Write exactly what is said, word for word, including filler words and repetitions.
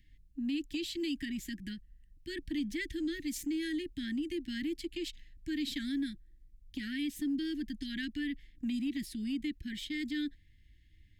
में किश नेईं करी सकदा, पर फ्रिज्जै थमां रिसने आह्ले पानी दे बारे च किश परेशान आं। क्या एह् संभावत तौरा पर मेरी रसोई दे फर्शै जां